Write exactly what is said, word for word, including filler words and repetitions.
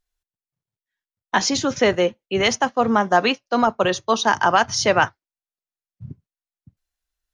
Así sucede, y de esta forma David toma por esposa a Bath-sheba.